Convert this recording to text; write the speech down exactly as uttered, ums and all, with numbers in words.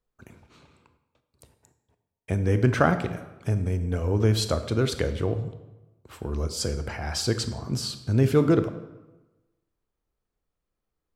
And they've been tracking it, and they know they've stuck to their schedule for, let's say, the past six months, and they feel good about it.